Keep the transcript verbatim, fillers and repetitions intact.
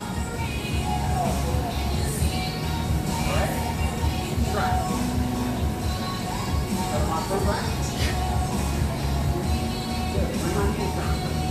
Right. Right.